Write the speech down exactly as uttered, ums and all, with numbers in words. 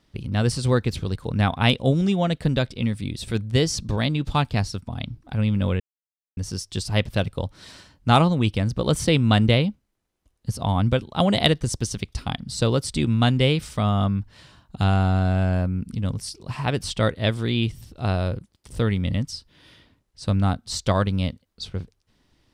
Now, this is where it gets really cool. Now, I only want to conduct interviews for this brand new podcast of mine. I don't even know what it is. This is just hypothetical. Not on the weekends, but let's say Monday is on, but I want to edit the specific time. So let's do Monday from, um, you know, let's have it start every uh, thirty minutes. So I'm not starting it sort of